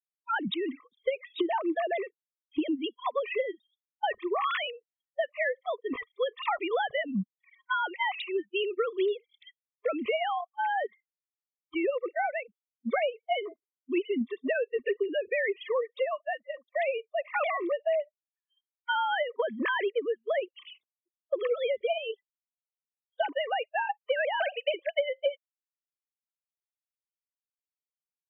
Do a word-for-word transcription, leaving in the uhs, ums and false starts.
On June sixth, two thousand seven, T M Z publishes a drawing that Paris Hilton had slipped Harvey Levin um, as she was being released from jail uh, due to overcrowding. Right, and we should just note that this is a very short jail sentence, right? Like, how long was it? Uh, it was not even, it was like, literally a day. Something like that. They would have to be made for this.